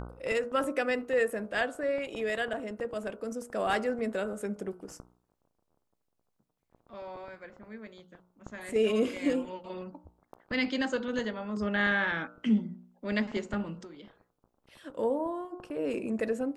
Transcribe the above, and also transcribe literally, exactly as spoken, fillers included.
Es básicamente sentarse y ver a la gente pasar con sus caballos mientras hacen trucos. Oh, me parece muy bonito. O sea, es como que... Sí. oh, Bueno, aquí nosotros le llamamos una, una fiesta montuya. Ok, interesante.